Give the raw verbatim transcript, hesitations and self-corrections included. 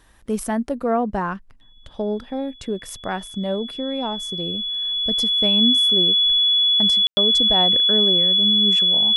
They sent the girl back, told her to express no curiosity, but to feign sleep, and to go to bed earlier than usual.